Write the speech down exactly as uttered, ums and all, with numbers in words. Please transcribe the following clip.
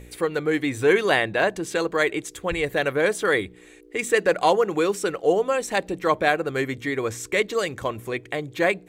from the movie Zoolander to celebrate its twentieth anniversary. He said that Owen Wilson almost had to drop out of the movie due to a scheduling conflict, and Jake